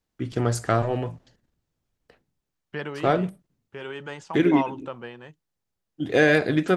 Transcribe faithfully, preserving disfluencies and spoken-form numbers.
Pique mais calma, Peruíbe? sabe? Peruíbe é em São Paulo Peruíbe. também, né? É,